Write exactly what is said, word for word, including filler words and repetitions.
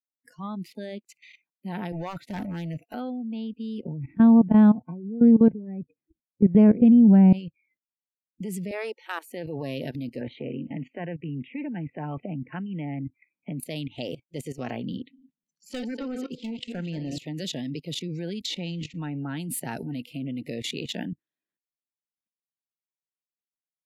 conflict, that I walked that line of, oh, maybe, or how about, I really would like, is there any way, this very passive way of negotiating, instead of being true to myself and coming in and saying, hey, this is what I need. So Riba was huge for me in this transition because she really changed my mindset when it came to negotiation.